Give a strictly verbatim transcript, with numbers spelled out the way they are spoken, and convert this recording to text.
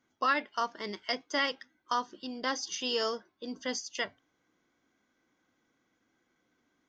Part of an attack of industrial infrastructure.